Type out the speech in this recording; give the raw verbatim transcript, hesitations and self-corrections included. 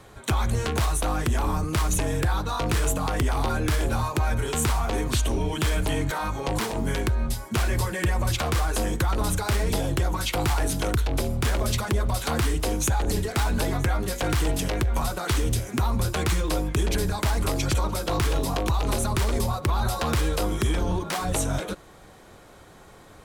Так не постоянно, все рядом не стояли. Давай представим, что нет никого кроме. Далеко не девочка праздник, она скорее девочка айсберг. Девочка, не подходите, вся идеальная, прям не фертите. Подождите, нам бы текилы, диджей давай громче, чтобы долбило. Плавно со мною от бара лавируй и улыбайся.